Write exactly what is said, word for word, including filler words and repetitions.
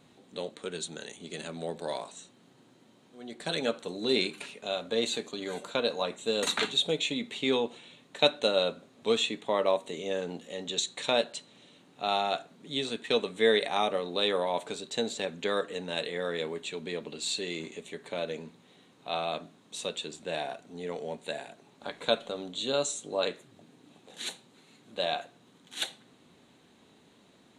Don't put as many. You can have more broth. When you're cutting up the leek, uh, basically you'll cut it like this, but just make sure you peel, cut the bushy part off the end, and just cut, uh, usually peel the very outer layer off because it tends to have dirt in that area, which you'll be able to see if you're cutting uh, such as that, and you don't want that. I cut them just like that.